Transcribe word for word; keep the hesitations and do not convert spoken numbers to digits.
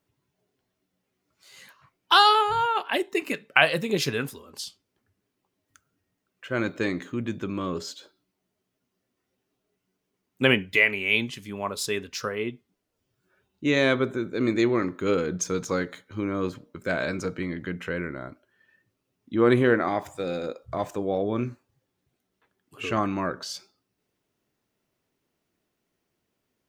Uh, I think it. I, I think it should influence. I'm trying to think who did the most. I mean, Danny Ainge, if you want to say the trade. Yeah, but the, I mean, they weren't good, so it's like, who knows if that ends up being a good trade or not. You want to hear an off the off the wall one? Who? Sean Marks.